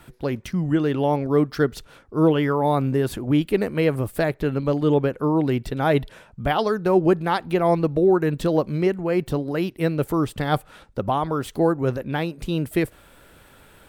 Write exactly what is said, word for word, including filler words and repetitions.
Played two really long road trips earlier on this week, and it may have affected them a little bit early tonight. Ballard, though, would not get on the board until midway to late in the first half. The Bombers scored with nineteen fifty.